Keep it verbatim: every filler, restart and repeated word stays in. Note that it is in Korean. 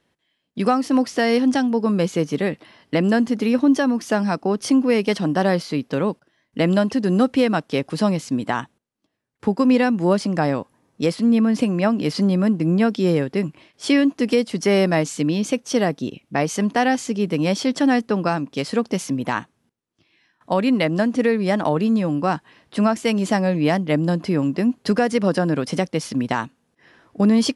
유광수 목사의 현장 복음 메시지를 랩넌트들이 혼자 묵상하고 친구에게 전달할 수 있도록 랩넌트 눈높이에 맞게 구성했습니다. 복음이란 무엇인가요? 예수님은 생명, 예수님은 능력이에요 등 쉬운 뜨개 주제의 말씀이 색칠하기, 말씀 따라쓰기 등의 실천 활동과 함께 수록됐습니다. 어린 랩넌트를 위한 어린이용과 중학생 이상을 위한 랩넌트용 등 두 가지 버전으로 제작됐습니다. 오는